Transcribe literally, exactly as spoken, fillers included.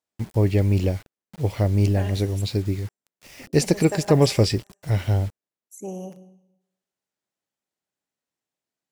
o Yamila, o Jamila, no sé cómo se diga. Esta Esta creo que está está más fácil. fácil. Ajá. Sí.